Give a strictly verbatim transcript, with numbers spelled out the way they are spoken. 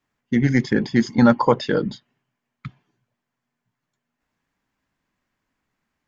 He visited his inner courtyard.